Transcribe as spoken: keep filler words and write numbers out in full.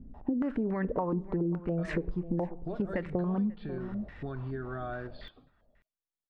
As if you weren't always doing things for people, he said firmly. To when he arrives.